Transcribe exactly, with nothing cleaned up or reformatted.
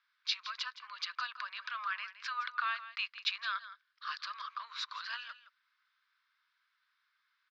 जी बचत म्हज्या कल्पनेप्रमाणे चड काळ तिगची ना हाचो म्हाका हुस्को जाल्लो.